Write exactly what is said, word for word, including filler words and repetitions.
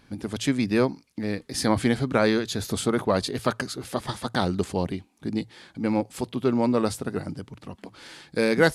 mentre faccio i video, eh, e siamo a fine febbraio e c'è sto sole qua e fa, fa, fa, fa caldo fuori, quindi abbiamo fottuto il mondo alla stragrande purtroppo. Eh, grazie